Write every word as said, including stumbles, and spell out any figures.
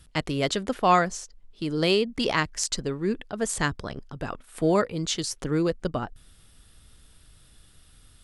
At the edge of the forest, he laid the axe to the root of a sapling about four inches through at the butt.